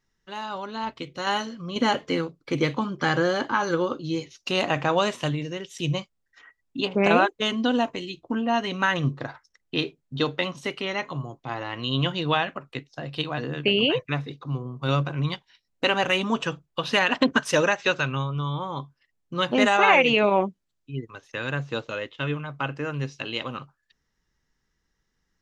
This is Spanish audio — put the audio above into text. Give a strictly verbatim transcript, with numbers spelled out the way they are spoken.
Hola, hola, ¿qué tal? Mira, te quería contar eh, algo y es que acabo de salir del cine y estaba Ok. viendo la película de Minecraft, que yo pensé que era como para niños igual, porque tú sabes que igual, bueno, Sí, Minecraft es como un juego para niños, pero me reí mucho, o sea, era demasiado graciosa, no, no, no ¿en esperaba eso serio? y demasiado graciosa. De hecho, había una parte donde salía, bueno,